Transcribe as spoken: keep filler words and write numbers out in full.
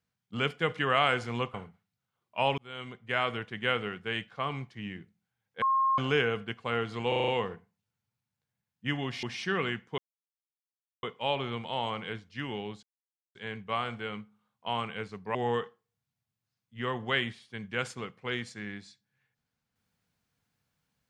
Lift up your eyes and look on. All of them gather together. They come to you. And live, declares the Lord. You will surely put, put all of them on as jewels and bind them on as a bride. For your waste and desolate places